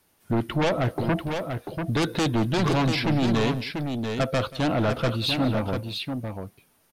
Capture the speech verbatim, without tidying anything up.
Le toit à croupe, doté de deux grandes cheminées, appartient à la tradition baroque.